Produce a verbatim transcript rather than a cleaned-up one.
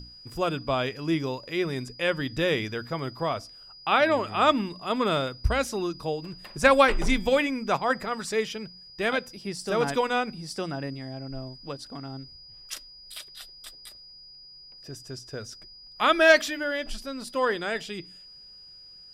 flooded by illegal aliens every day. They're coming across. I don't. Mm. I'm. I'm gonna press a little Colton. Is that why? Is he avoiding the hard conversation? Damn it! Uh, he's still. Is that not, what's going on? He's still not in here. I don't know what's going on. Tisk tisk tisk. I'm actually very interested in the story, and I actually